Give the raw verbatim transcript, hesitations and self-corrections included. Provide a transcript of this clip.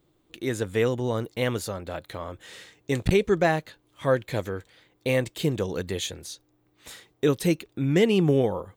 is available on Amazon dot com in paperback, hardcover, and Kindle editions. It'll take many more